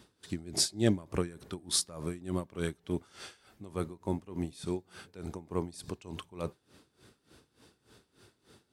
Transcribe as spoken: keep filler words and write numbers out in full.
Więc nie ma projektu ustawy i nie ma projektu nowego kompromisu. Ten kompromis z początku lat